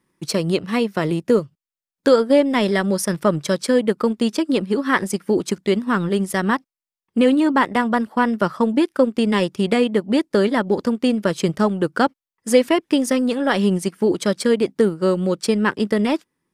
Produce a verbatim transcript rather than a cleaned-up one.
trải nghiệm hay và lý tưởng. Tựa game này là một sản phẩm trò chơi được công ty trách nhiệm hữu hạn dịch vụ trực tuyến Hoàng Linh ra mắt. Nếu như bạn đang băn khoăn và không biết công ty này thì đây được biết tới là Bộ Thông tin và Truyền thông được cấp giấy phép kinh doanh những loại hình dịch vụ trò chơi điện tử G một trên mạng Internet.